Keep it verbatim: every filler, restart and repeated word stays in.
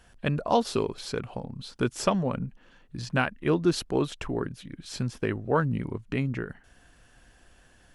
"And also," said Holmes, "that someone is not ill-disposed towards you, since they warn you of danger."